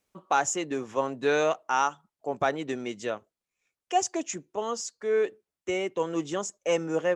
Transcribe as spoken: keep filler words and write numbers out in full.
passer de vendeur à compagnie de médias, qu'est-ce que tu penses que tes, ton audience aimerait